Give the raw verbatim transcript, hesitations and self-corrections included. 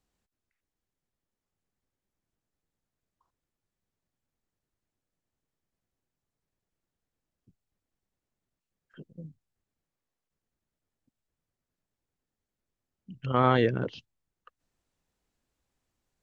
हाँ यार।